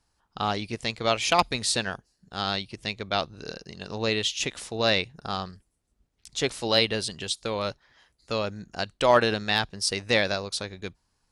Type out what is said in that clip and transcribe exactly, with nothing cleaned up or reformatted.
Uh, you could think about a shopping center. Uh, you could think about the you know the latest Chick-fil-A. Um, Chick-fil-A doesn't just throw a throw a, a dart at a map and say, there, that looks like a good